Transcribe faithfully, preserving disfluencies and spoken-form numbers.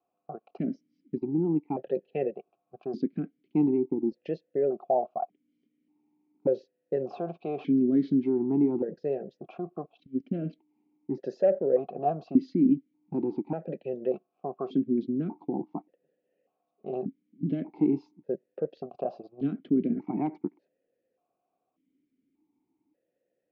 uh, tests is a minimally competent candidate, which is a candidate that is just barely qualified. Because in certification, licensure, and many other exams, the true purpose of the test is to separate an M C C that is a competent candidate from a person who is not qualified. In that case, the purpose of the test is not to identify experts.